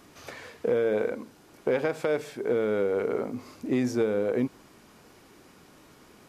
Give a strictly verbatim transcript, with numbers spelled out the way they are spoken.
Uh, R F F uh, is uh,